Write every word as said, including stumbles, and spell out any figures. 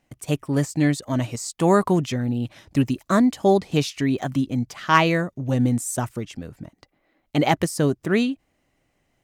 take listeners on a historical journey through the untold history of the entire women's suffrage movement. In episode three,